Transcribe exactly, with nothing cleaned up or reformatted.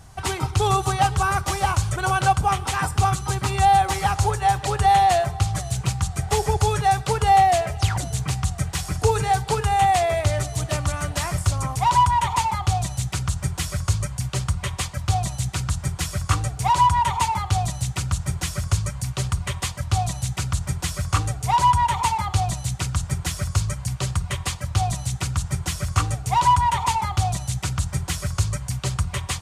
Move we and park we are. Me no want no punkers come in me area. Good them, good them. Good, good, good them, good them. Good them, good them. Good them round that song.